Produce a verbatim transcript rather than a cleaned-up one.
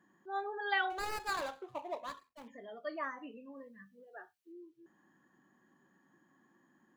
งงมันเร็วมากอะแล้วคือเขาก็บอกว่าแต่งเสร็จแล้วเราก็ย้ายไปอยู่ที่นู่นเลยนะก็เลยแบบ